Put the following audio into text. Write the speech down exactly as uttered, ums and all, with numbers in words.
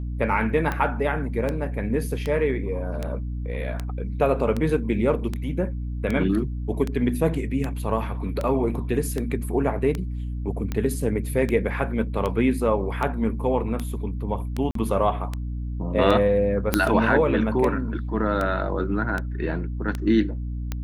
كان عندنا حد يعني جيراننا كان لسه شاري آه، آه، بتاع ده ترابيزه بلياردو جديده. تمام. مم. وكنت متفاجئ بيها بصراحه، كنت اول كنت لسه يمكن في اولى اعدادي، وكنت لسه متفاجئ بحجم الترابيزه وحجم الكور نفسه، كنت مخضوض بصراحه. اه، آه بس لا، ان هو وحجم لما الكورة كان الكورة وزنها ت- يعني الكورة تقيلة.